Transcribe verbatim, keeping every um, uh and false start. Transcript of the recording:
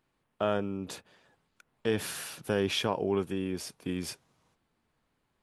And if they shut all of these these